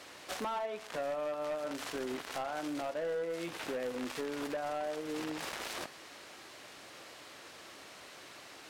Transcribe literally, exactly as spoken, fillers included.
My country, I'm not ashamed to die.